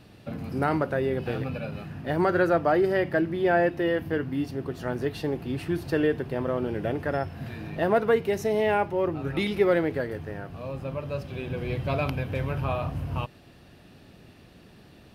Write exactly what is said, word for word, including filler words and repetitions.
नाम बताइएगा पहले। अहमद रज़ा। अहमद रज़ा भाई है, कल भी आए थे, फिर बीच में कुछ ट्रांजैक्शन की इश्यूज चले तो कैमरा उन्होंने डन करा। अहमद भाई कैसे हैं आप और डील के बारे में क्या कहते हैं आप? ज़बरदस्त डील है भैया, कल हमने पेमेंट हाँ हाँ